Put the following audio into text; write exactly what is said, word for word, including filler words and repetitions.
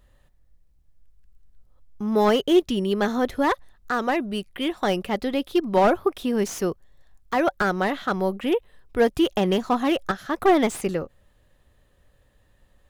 মই এই তিনি মাহত হোৱা আমাৰ বিক্ৰীৰ সংখ্যাটো দেখি বৰ সুখী হৈছোঁ আৰু আমাৰ সামগ্ৰীৰ প্ৰতি এনে সঁহাৰি আশা কৰা নাছিলোঁ।